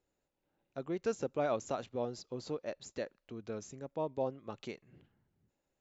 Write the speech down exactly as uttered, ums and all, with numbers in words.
a greater supply of such bonds also adds depth to the Singapore bond market